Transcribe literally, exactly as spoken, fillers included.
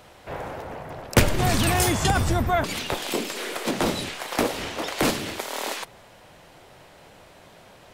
There's an enemy shock trooper!